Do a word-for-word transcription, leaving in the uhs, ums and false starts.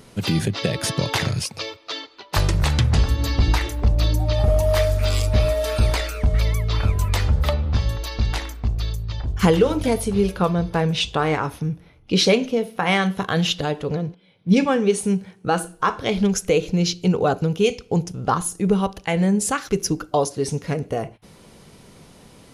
og David Becks podcast. Hallo und herzlich willkommen beim Steueraffen. Geschenke, Feiern, Veranstaltungen. Wir wollen wissen, was abrechnungstechnisch in Ordnung geht und was überhaupt einen Sachbezug auslösen könnte.